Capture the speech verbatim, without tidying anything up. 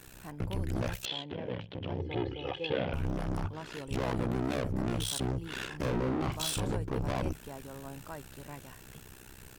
Hän kohotti vastaan järjestötoimiseen kertomaan, lasi oli liikkunut, vaan osoittivat hetkeä, jolloin kaikki räjähti.